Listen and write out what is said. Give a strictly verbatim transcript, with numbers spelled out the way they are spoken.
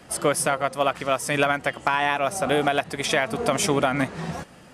Összeakadt valakivel, azt mondja, hogy lementek a pályáról, aztán ő mellettük is el tudtam súranni.